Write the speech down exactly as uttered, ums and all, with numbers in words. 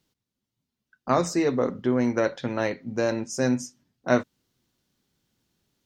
I'll see about doing that tonight then, since I've